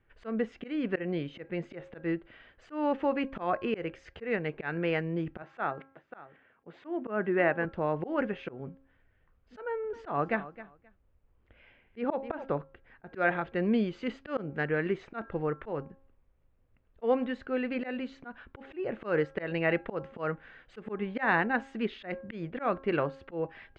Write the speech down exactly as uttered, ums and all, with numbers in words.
som beskriver Nyköpings gästabud, så får vi ta Eriks krönikan med en nypa salt. Och så bör du även ta vår version som en saga. Vi hoppas dock att du har haft en mysig stund när du har lyssnat på vår podd. Om du skulle vilja lyssna på fler föreställningar i poddform så får du gärna swisha ett bidrag till oss på